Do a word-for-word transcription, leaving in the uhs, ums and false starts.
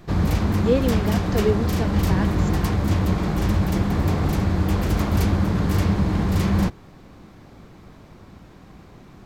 Ieri un gatto ha bevuto da una tazza.